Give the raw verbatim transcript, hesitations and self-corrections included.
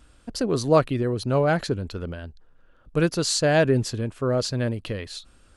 Perhaps it was lucky there was no accident to the men, but it's a sad incident for us in any case.